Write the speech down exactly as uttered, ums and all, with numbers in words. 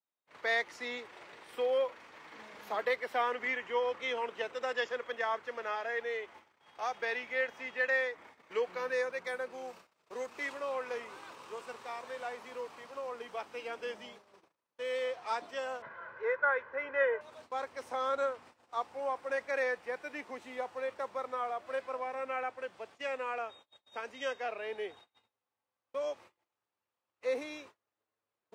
Pack ਸੀ। ਸੋ ਸਾਡੇ ਕਿਸਾਨ ਵੀਰ ਜੋ ਕਿ ਹੁਣ ਜਿੱਤ ਦਾ ਜਸ਼ਨ ਪੰਜਾਬ 'ਚ ਮਨਾ ਰਹੇ ਨੇ, ਆਹ ਬੈਰੀਕੇਡ ਸੀ ਜਿਹੜੇ ਲੋਕਾਂ ਦੇ ਉਹਦੇ ਕਹਿਣ ਨੂੰ ਰੋਟੀ ਬਣਾਉਣ ਲਈ ਜੋ ਸਰਕਾਰ ਨੇ ਲਾਈ ਸੀ, ਰੋਟੀ ਬਣਾਉਣ ਲਈ ਵਰਤੇ ਜਾਂਦੇ ਸੀ, ਤੇ ਅੱਜ ਇਹ ਤਾਂ ਇੱਥੇ ਹੀ ਨੇ। ਪਰ ਕਿਸਾਨ ਆਪੋ ਆਪਣੇ ਘਰੇ ਜਿੱਤ ਦੀ ਖੁਸ਼ੀ ਆਪਣੇ ਟੱਬਰ ਨਾਲ, ਆਪਣੇ ਪਰਿਵਾਰਾਂ ਨਾਲ, ਆਪਣੇ ਬੱਚਿਆਂ ਨਾਲ ਸਾਂਝੀਆਂ ਕਰ ਰਹੇ ਨੇ। ਸੋ ਇਹੀ